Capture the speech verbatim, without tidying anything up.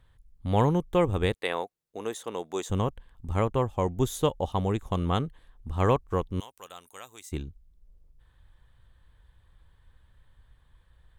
মৰণোত্তৰভাৱে তেওঁক ঊনৈশ শ নব্বৈ চনত ভাৰতৰ সৰ্বোচ্চ অসামৰিক সন্মান ভাৰত ৰত্ন প্ৰদান কৰা হৈছিল।